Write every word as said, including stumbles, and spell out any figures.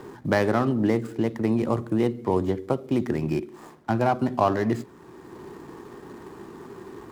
Background black select करेंगे और create project पर क्लिक करेंगे। अगर आपने ऑलरेडी